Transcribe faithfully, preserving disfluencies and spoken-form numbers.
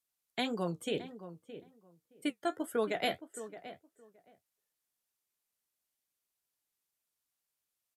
En gång till. En gång till. Titta på fråga ett.